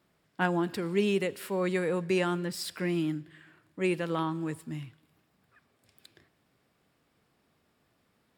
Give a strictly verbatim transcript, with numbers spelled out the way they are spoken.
I want to read it for you. It will be on the screen. Read along with me.